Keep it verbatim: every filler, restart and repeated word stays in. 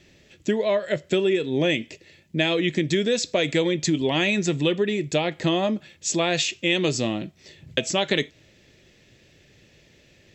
through our affiliate link. Now, you can do this by going to lions of liberty dot com slash Amazon. It's not going to